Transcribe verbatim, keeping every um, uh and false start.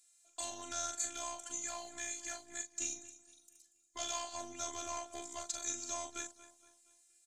آنات لا قیام یوم الدین ولا حول ولا قوة الا بالله.